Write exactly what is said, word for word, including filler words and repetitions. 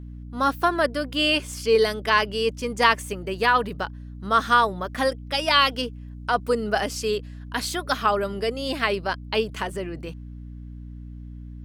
ꯃꯐꯝ ꯑꯗꯨꯒꯤ ꯁ꯭ꯔꯤꯂꯪꯀꯥꯒꯤ ꯆꯤꯟꯖꯥꯛꯁꯤꯡꯗ ꯌꯥꯎꯔꯤꯕ ꯃꯍꯥꯎ ꯃꯈꯜ ꯀꯌꯥꯒꯤ ꯑꯄꯨꯟꯕ ꯑꯁꯤ ꯑꯁꯨꯛ ꯍꯥꯎꯔꯝꯒꯅꯤ ꯍꯥꯏꯕ ꯑꯩ ꯊꯥꯖꯔꯨꯗꯦ꯫